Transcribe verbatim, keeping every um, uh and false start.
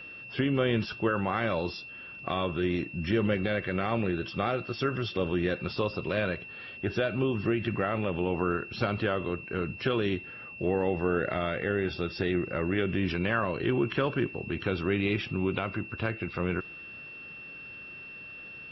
three million square miles of the geomagnetic anomaly that's not at the surface level yet in the South Atlantic, if that moved right to ground level over Santiago, uh, Chile, or over uh, areas, let's say uh, Rio de Janeiro, it would kill people because radiation would not be protected from it.